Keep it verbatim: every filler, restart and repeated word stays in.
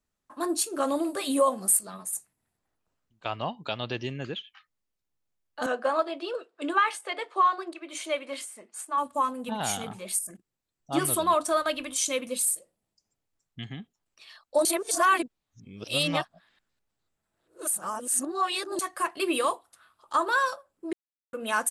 yapman için Gano'nun da iyi olması lazım. Gano? Gano dediğin nedir? Ee, Gano dediğim üniversitede puanın gibi düşünebilirsin. Sınav puanın gibi Ha, düşünebilirsin. Yıl sonu anladım. ortalama gibi düşünebilirsin. Hı hı. O şeyler Bunun yine sağlısının o yanılacak katli bir yol. Ama bilmiyorum ya.